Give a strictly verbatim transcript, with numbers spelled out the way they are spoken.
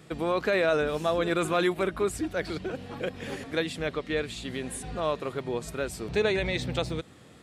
Było okej, okay, ale o mało nie rozwalił perkusji, także graliśmy jako pierwsi, więc no trochę było stresu. Tyle, ile mieliśmy czasu